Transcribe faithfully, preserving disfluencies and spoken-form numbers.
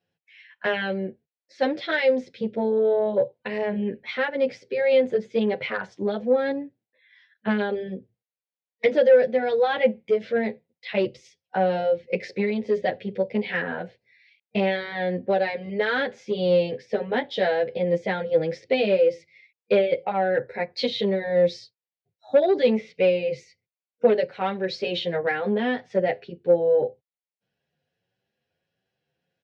Um, sometimes people um, have an experience of seeing a past loved one. Um, and so there, there are a lot of different types of experiences that people can have. And what I'm not seeing so much of in the sound healing space, it are practitioners holding space for the conversation around that so that people